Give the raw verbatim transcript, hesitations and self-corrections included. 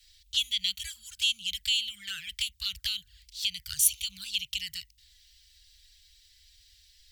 இந்த நகர ஊர்தியின் இருக்கையில் உள்ள அழுக்கை பார்த்தால் எனக்கு அசிங்கமாயிருக்கிறது.